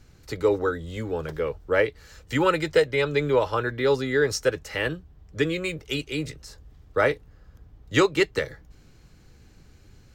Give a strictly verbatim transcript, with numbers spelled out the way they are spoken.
to go where you want to go, right? If you want to get that damn thing to one hundred deals a year instead of ten, then you need eight agents, right? You'll get there.